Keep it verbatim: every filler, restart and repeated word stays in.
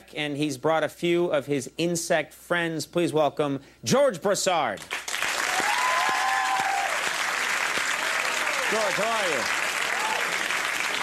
And he's brought a few of his insect friends. Please welcome George Broussard. George, how are you?